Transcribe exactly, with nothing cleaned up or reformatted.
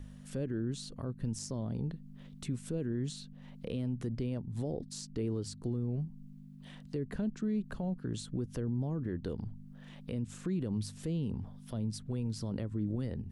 Fetters are consigned to fetters and the damp vaults, dayless gloom. Their country conquers with their martyrdom, and freedom's fame finds wings on every wind.